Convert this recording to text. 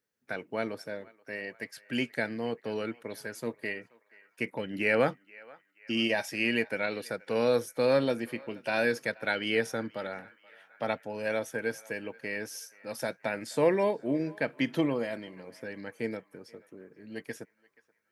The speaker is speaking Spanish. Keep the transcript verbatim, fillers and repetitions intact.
tal cual, o sea, te, te explican, ¿no? Todo el proceso que, que conlleva y así literal, o sea, todas, todas las dificultades que atraviesan para, para poder hacer este, lo que es, o sea, tan solo un capítulo de anime, o sea, imagínate, o sea, tú- de que se